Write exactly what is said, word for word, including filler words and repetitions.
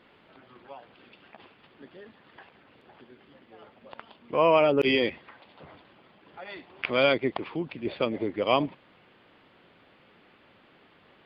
Bon, voilà, Adrien. Voilà quelques fous qui descendent quelques rampes.